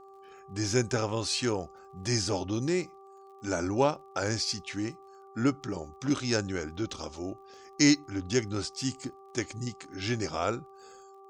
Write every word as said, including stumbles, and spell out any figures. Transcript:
des interventions désordonnées, la loi a institué le plan pluriannuel de travaux et le diagnostic technique général